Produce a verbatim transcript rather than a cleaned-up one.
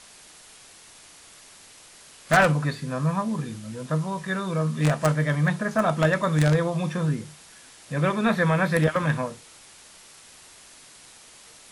Claro, porque si no nos aburrimos. Yo tampoco quiero durar. Y aparte que a mí me estresa la playa cuando ya debo muchos días. Yo creo que una semana sería lo mejor.